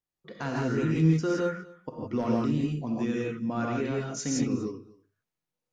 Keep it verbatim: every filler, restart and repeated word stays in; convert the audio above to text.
as a remixer of Blondie on their Maria single.